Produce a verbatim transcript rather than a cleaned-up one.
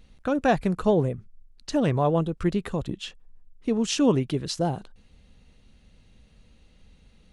Go back and call him. Tell him I want a pretty cottage. He will surely give us that.